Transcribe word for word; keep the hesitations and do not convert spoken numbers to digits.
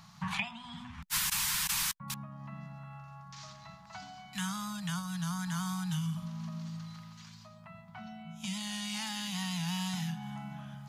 No, no, no, no, no. Yeah, yeah, yeah, yeah, yeah.